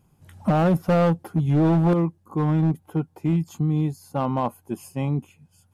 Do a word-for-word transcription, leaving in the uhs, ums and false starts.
I thought you were going to teach me some of the things